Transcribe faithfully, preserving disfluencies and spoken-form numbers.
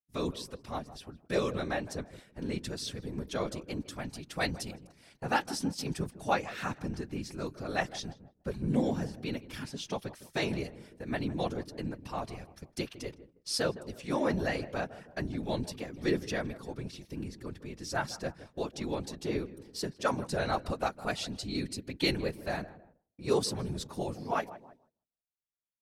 votes the party that would build momentum and lead to a sweeping majority in twenty twenty. Now that doesn't seem to have quite happened at these local elections, but nor has it been a catastrophic failure that many moderates in the party have predicted. So, if you're in Labour and you want to get rid of Jeremy Corbyn because you think he's going to be a disaster, what do you want to do? So, John McTernan, I'll put that question to you to begin with then. You're someone who was caught right